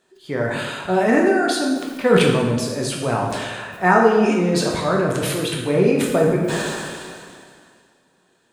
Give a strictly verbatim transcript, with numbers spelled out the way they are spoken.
here. Uh, and then there are some character moments as well. Allie is a part of the first wave by